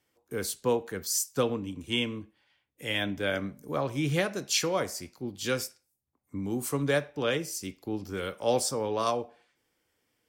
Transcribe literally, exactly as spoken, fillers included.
uh, spoke of stoning him. And, um, well, he had a choice. He could just move from that place. He could uh, also allow